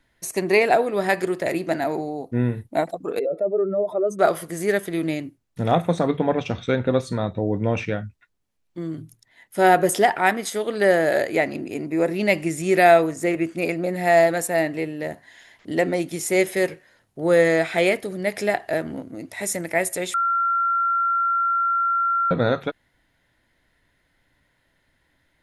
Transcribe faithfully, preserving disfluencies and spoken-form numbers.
اسكندريه الاول وهاجروا تقريبا، او امم. يعتبروا يعتبروا ان هو خلاص بقوا في جزيره في اليونان. انا عارف، اصلا قابلته مره شخصيا كده بس ما طولناش يعني. امم. فبس لا، عامل شغل آه، يعني يعني بيورينا الجزيره وازاي بيتنقل منها مثلا لل لما يجي يسافر، وحياته هناك. لا آه، م- تحس انك عايز تعيش. لا،